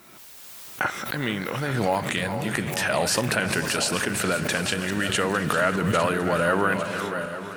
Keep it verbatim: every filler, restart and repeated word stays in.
I mean, when they walk in, you can tell sometimes they're just looking for that attention. You reach over and grab their belly or whatever, and